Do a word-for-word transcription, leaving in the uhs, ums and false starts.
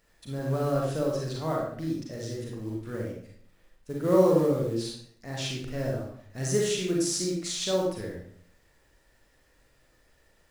Manuela felt his heart beat as if it would break. The girl arose, ashy pale, as if she would seek shelter.